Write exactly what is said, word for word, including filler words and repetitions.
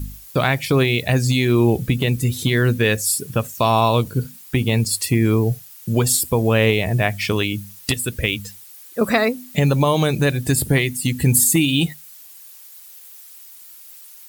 So actually, as you begin to hear this, the fog begins to wisp away and actually dissipate. Okay. And the moment that it dissipates, you can see